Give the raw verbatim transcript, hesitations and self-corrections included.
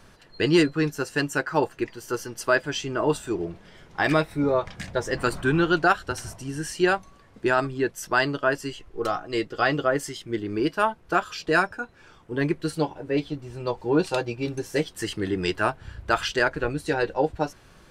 Wenn ihr übrigens das Fenster kauft, gibt es das in zwei verschiedene Ausführungen. Einmal für das etwas dünnere Dach, das ist dieses hier. Wir haben hier zweiunddreißig oder nee, dreiunddreißig Millimeter Dachstärke. Und dann gibt es noch welche, die sind noch größer, die gehen bis sechzig Millimeter Dachstärke. Da müsst ihr halt aufpassen.